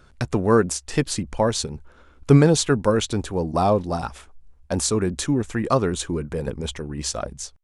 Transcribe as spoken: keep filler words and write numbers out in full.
At the words tipsy parson, the minister burst into a loud laugh, and so did two or three others who had been at Mister Reeside's.